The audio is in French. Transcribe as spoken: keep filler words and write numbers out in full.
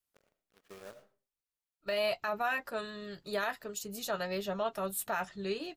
Ben, avant, comme hier, comme je t'ai dit, j'en avais jamais entendu parler.